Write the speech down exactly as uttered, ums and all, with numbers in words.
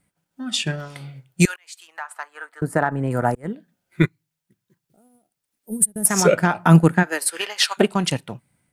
Așa. Ione, știind asta, el uitându-se la mine, eu la el, omul și-a dat seama că a încurcat versurile și a oprit concertul.